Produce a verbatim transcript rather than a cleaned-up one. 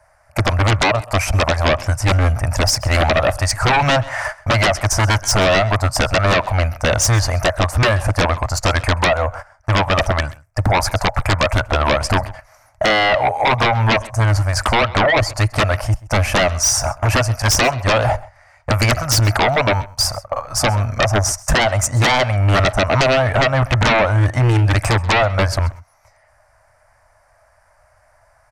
om det blir bort och som det har varit lite genuint intresse kring, man hade haft diskussioner, men ganska tidigt så har jag gått ut och sagt att jag kommer inte, Sirius är inte aktuellt för mig för att jag vill gå till större klubbar, och det var väl att jag vill till polska toppklubbar typ, eller vad det stod. Eh, och, och de alternativen som finns kvar då, så tycker jag att Kitton känns, han känns intressant. Jag, jag vet inte så mycket om honom som alltså, träningsgärning, men att han, men han har gjort det bra i, i mindre klubbar, men som